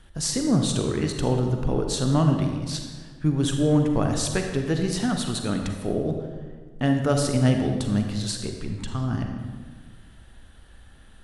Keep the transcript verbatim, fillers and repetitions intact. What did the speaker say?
A similar story is told of the poet Simonides, who was warned by a spectre that his house was going to fall, and thus enabled to make his escape in time.